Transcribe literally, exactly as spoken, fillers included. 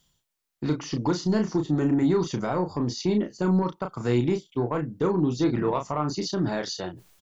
Deg useggas n alef u tmenmiya u sebɛa u xemsin tamurt taqbaylit tuɣal ddaw n uzaglu afransis amhersan.